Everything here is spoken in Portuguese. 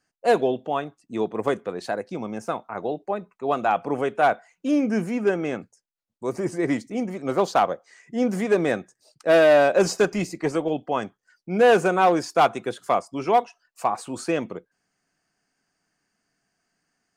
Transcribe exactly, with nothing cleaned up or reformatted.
A Goal Point, e eu aproveito para deixar aqui uma menção à Goal Point, porque eu ando a aproveitar indevidamente, vou dizer isto, indevid... mas eles sabem, indevidamente, uh, as estatísticas da Goal Point nas análises estáticas que faço dos jogos, faço-o sempre